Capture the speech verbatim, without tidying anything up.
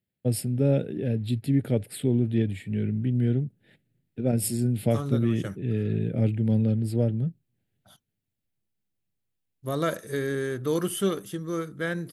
aslında yani ciddi bir katkısı olur diye düşünüyorum. Bilmiyorum. Ben sizin farklı Anladım bir hocam. e, argümanlarınız var mı? Valla e, doğrusu şimdi bu ben